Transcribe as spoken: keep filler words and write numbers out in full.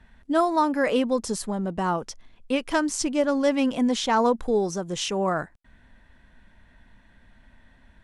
No longer able to swim about, it comes to get a living in the shallow pools of the shore.